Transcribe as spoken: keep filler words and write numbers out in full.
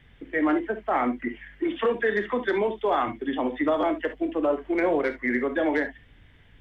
I manifestanti, il fronte degli scontri è molto ampio, diciamo, si va avanti appunto da alcune ore qui. Ricordiamo che